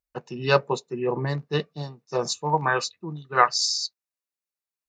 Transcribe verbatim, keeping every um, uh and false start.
Partiría posteriormente en Transformers Universe.